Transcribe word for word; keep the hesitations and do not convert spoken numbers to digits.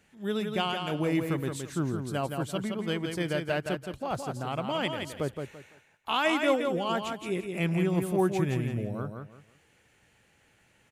really, really gotten, gotten away, away from, from its, its true roots. Now, now for some people, they would say that that's, that's a plus and not a minus. But, but I don't, I don't watch, watch it and Wheel of Fortune anymore. anymore.